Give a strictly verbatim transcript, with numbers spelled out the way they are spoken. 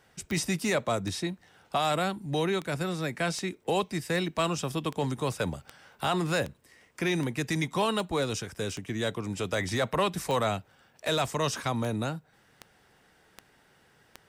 Πιστική απάντηση. Άρα μπορεί ο καθένας να εικάσει ό,τι θέλει πάνω σε αυτό το κομβικό θέμα. Αν δεν κρίνουμε και την εικόνα που έδωσε χθες ο Κυριάκος Μητσοτάκης για πρώτη φορά ελαφρώς χαμένα,